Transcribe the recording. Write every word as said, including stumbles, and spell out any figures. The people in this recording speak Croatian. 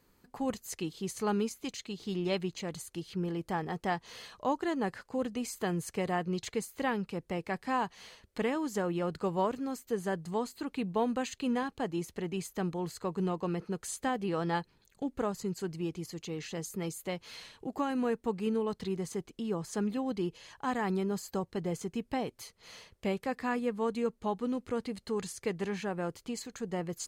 kurdskih, islamističkih i ljevičarskih militanata. Ogranak Kurdistanske radničke stranke P K K preuzeo je odgovornost za dvostruki bombaški napad ispred Istanbulskog nogometnog stadiona u prosincu dvije tisuće šesnaeste. u kojemu je poginulo trideset osam ljudi, a ranjeno sto pedeset pet. P K K je vodio pobunu protiv Turske države od tisuću devetsto